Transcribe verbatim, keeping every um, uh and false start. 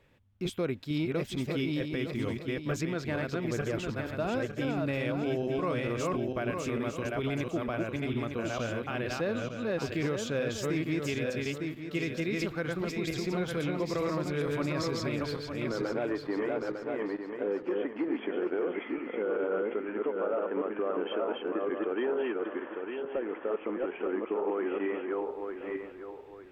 Ιστορική, εθνική επέτειο. Μαζί μας για να ξεμβιβάσουμε αυτά είναι ο πρόεδρος του παρατηρήματος του ελληνικού παρατηρήματος αρ ες ελ, ο κύριος Στίβιτς. Κύριε Κυρίτσι, ευχαριστούμε που είστε σήμερα στο ελληνικό πρόγραμμα της ραδιοφωνίας ες εν. Είναι μεγάλη τιμή και συγκίνηση βεβαίως το ελληνικό παράδειγμα του αρ ες ελ της Βικτωρίας. Θα γιορτάσουμε το ιστορικό